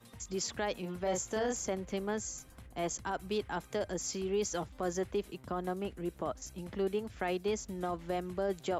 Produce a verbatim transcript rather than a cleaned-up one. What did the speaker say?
described investor sentiments as upbeat after a series of positive economic reports, including Friday's November job